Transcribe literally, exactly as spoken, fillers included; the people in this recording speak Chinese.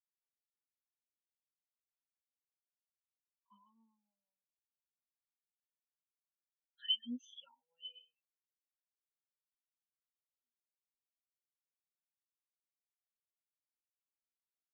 哦，还很小哎。